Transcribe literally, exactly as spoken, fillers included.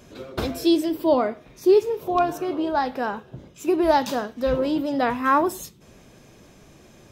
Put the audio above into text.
in season four. Season four is gonna be like a, it's gonna be like a, they're leaving their house.